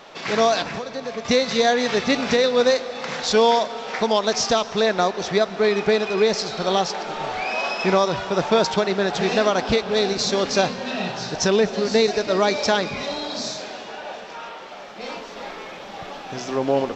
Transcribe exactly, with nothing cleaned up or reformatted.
You know, and put it into the danger area. They didn't deal with it. So, come on, let's start playing now, because we haven't really been at the races for the last, you know, the, for the first twenty minutes. We've never had a kick, really, so it's a, it's a lift we needed at the right time. Is there a moment